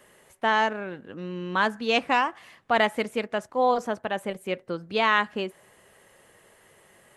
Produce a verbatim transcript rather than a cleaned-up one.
estar más vieja para hacer ciertas cosas, para hacer ciertos viajes.